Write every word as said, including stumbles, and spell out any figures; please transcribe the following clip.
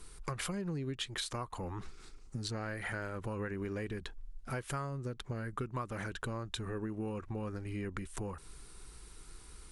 On finally reaching Stockholm, as I have already related, I found that my good mother had gone to her reward more than a year before.